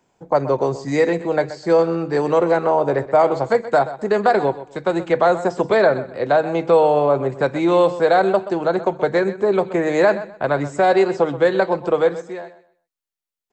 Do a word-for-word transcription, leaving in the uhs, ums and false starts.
cuando consideren que una acción de un órgano del Estado los afecta. Sin embargo, si estas discrepancias superan el ámbito administrativo, serán los tribunales competentes los que deberán analizar y resolver la controversia.